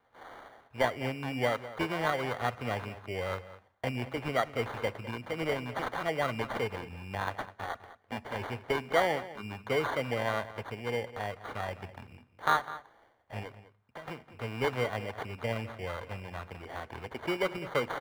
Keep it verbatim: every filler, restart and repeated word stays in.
that when you are figuring out what you're optimizing for, and you're thinking about places that could be intimidating, you just kind of want to make sure they match up. Because if they don't, and you go somewhere that's a little outside the beaten path, and it doesn't deliver on what you're going for, then you're not going to be happy. But if you're looking for